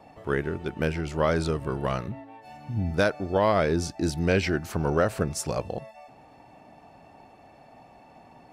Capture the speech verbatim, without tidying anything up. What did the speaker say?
operator that measures rise over run. Mm. That rise is measured from a reference level.